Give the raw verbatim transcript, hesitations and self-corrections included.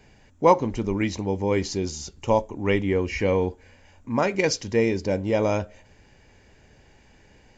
Welcome to the Reasonable Voices talk radio show. My guest today is Daniela.